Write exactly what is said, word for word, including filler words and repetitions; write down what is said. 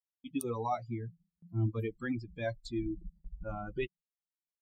We do it a lot here, um, but it brings it back to uh,